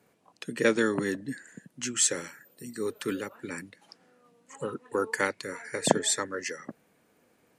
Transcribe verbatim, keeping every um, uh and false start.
Together with Jusa, they go to Lapland, where Kata has her summer job.